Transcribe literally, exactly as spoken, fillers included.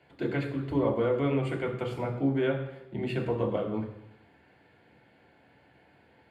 To jakaś kultura, bo ja byłem na przykład też na Kubie i mi się podoba, jakbym